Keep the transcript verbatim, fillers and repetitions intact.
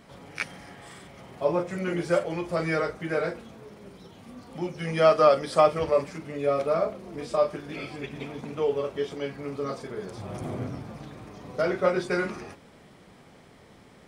Allah cümlemize onu tanıyarak, bilerek bu dünyada, misafir olan şu dünyada misafirliğimizin bilincinde olarak yaşamayı cümlemize nasip eylesin. Değerli kardeşlerim,